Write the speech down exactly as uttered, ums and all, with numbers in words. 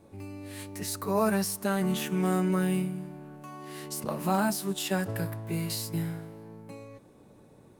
Ты скоро станешь мамой, слова звучат как песня.